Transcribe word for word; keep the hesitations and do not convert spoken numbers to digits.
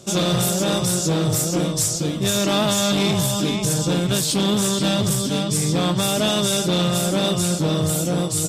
يا راهي تبنى شونا يا مرام دارم